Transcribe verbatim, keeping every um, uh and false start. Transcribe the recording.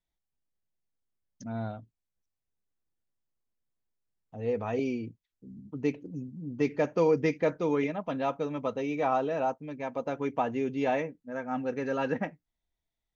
हाँ। अरे भाई, दिक, दिक्कत तो दिक्कत तो वही है ना, पंजाब का तुम्हें पता ही है क्या हाल है, रात में क्या पता कोई पाजी उजी आए मेरा काम करके चला जाए।